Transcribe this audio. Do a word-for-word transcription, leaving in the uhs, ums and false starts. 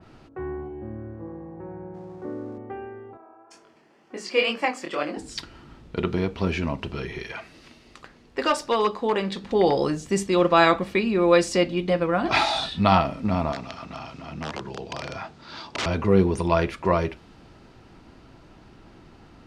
Mister Keating, thanks for joining us. It'll be a pleasure not to be here. The Gospel According to Paul, is this the autobiography you always said you'd never write? no, no, no, no, no, no, not at all. I, uh, I agree with the late, great